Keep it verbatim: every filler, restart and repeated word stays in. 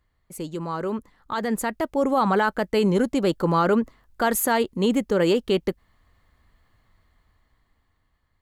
செய்யுமாறும், அதன் சட்டப்பூர்வ அமலாக்கத்தை நிறுத்தி வைக்குமாறும் கர்சாய் நீதித்துறையைக் கேட்டுக்